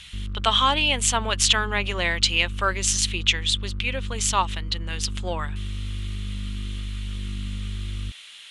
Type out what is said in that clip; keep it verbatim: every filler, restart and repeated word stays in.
but the haughty and somewhat stern regularity of Fergus's features was beautifully softened in those of Flora.